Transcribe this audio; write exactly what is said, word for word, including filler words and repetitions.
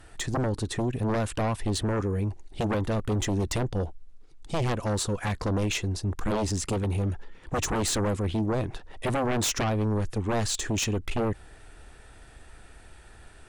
to the multitude and left off his motoring, he went up into the temple. He had also acclamations and praises given him, which way soever he went, everyone striving with the rest who should appear